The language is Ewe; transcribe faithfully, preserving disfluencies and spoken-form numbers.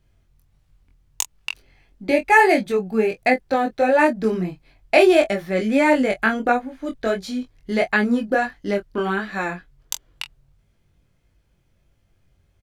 Ɖeka le dzogoe etɔ̃ tɔ la dome eye evelia le aŋgbaƒuƒu tɔ dzi le anyigba le kplɔa xa.